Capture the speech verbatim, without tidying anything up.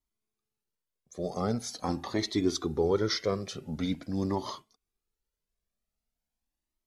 Wo einst ein prächtiges Gebäude stand, blieb nur noch